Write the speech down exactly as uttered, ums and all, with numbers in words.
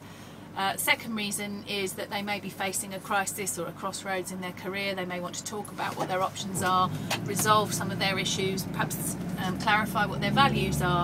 Uh, second reason is that they may be facing a crisis or a crossroads in their career. They may want to talk about what their options are, resolve some of their issues, perhaps um, clarify what their values are.